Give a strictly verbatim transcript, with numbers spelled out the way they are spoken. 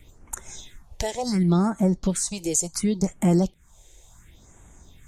Parallèlement, elle poursuit des études à l'Académie